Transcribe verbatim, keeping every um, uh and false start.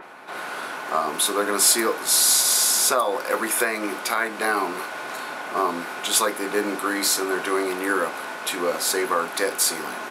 Um, so they're going to seal, sell everything tied down, um, just like they did in Greece and they're doing in Europe, to uh, save our debt ceiling.